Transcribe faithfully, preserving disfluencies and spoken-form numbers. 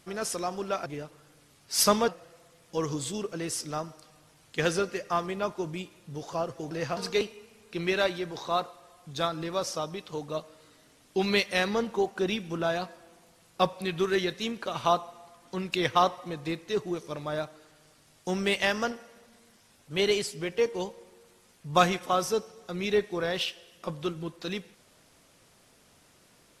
आमिना सलामुल्लाह आ गया समझ और हुजूर अलैहिस्सलाम कि हजरत आमिना को भी बुखार हो गया गई कि मेरा ये बुखार जानलेवा साबित होगा। उम्मे ऐमन को करीब बुलाया, अपने दुर्र यतीम का हाथ उनके हाथ में देते हुए फरमाया, उम्मे ऐमन मेरे इस बेटे को बाहिफाजत अमीर कुरैश अब्दुल मुत्तलिब